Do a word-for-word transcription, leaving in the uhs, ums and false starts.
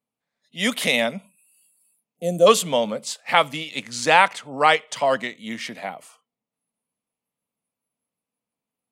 You can, in those moments, have the exact right target you should have.